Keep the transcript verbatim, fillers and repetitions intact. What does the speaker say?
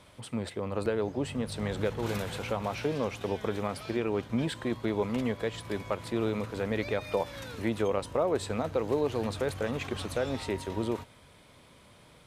В смысле, он раздавил гусеницами изготовленную в США машину, чтобы продемонстрировать низкое, по его мнению, качество импортируемых из Америки авто. Видео расправы сенатор выложил на своей страничке в социальных сетях, вызвав